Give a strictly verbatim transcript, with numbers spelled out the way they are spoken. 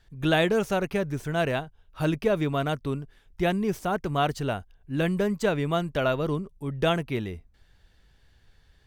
ग्लायडरसारख्या दिसणाऱ्या हलक्या विमानातून त्यांनी सात मार्चला लंडनच्या विमानतळावरून उड्डाण केले.